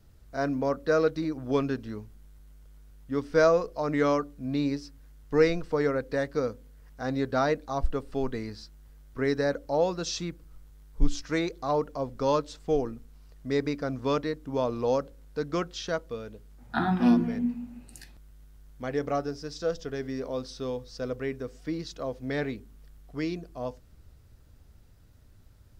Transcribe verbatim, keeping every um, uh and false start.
and mortality wounded you. You fell on your knees praying for your attacker, and you died after four days. Pray that all the sheep who stray out of God's fold may be converted to our Lord, the Good Shepherd. Amen. Amen. My dear brothers and sisters, today we also celebrate the feast of Mary, Queen of